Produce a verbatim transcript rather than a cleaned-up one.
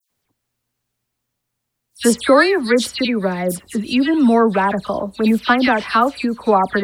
The story of Rich City Rides is even more radical when you find out how few cooperative